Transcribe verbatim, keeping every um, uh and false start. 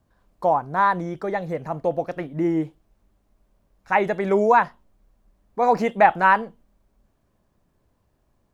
ก่อนหน้านี้ก็ยังเห็นทำตัวปกติดีใครจะไปรู้อะว่าเขาคิดแบบนั้น